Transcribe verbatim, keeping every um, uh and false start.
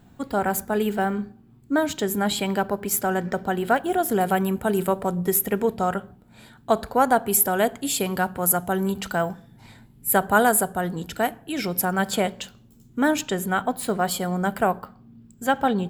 Butora z paliwem. Mężczyzna sięga po pistolet do paliwa i rozlewa nim paliwo pod dystrybutor. Odkłada pistolet i sięga po zapalniczkę. Zapala zapalniczkę i rzuca na ciecz. Mężczyzna odsuwa się na krok. Zapalniczka